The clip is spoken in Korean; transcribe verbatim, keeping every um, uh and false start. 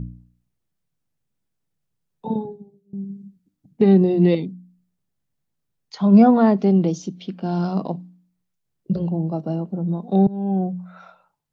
어, 네네네. 정형화된 레시피가 없는 건가 봐요, 그러면. 어.